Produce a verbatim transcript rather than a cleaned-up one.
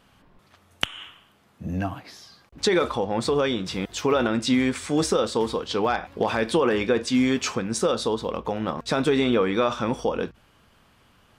Nice。 这个口红搜索引擎除了能基于肤色搜索之外，我还做了一个基于纯色搜索的功能。像最近有一个很火的